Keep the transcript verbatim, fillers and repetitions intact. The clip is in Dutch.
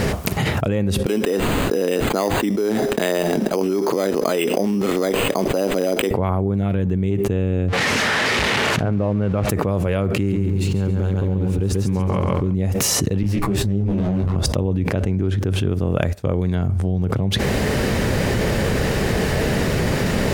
Alleen de sprint is uh, snel Fiebe en hij was ook wel uh, onderweg aan het zeggen van ja kijk we gaan gewoon naar de meet uh, en dan uh, dacht ik wel van ja oké okay, misschien ben ik wel ongerust maar ik wil niet echt risico's nemen maar stel dat je ketting doorschiet of zo of dat echt wel gewoon ja, volgende kramp.